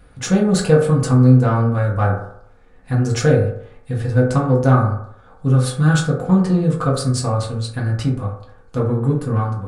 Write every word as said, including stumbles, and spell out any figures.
The tray was kept from tumbling down by a Bible, and the tray, if it had tumbled down, would have smashed a quantity of cups and saucers and a teapot that were grouped around the